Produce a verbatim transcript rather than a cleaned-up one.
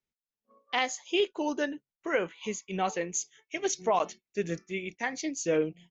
As he couldn't prove his innocence, he was brought to the detention zone